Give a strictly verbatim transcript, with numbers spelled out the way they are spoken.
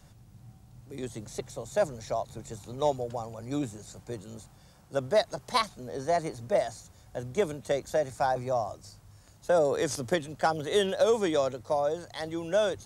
we're using six or seven shots, which is the normal one one uses for pigeons, the, be the pattern is at its best at give and take thirty-five yards. So if the pigeon comes in over your decoys and you know it's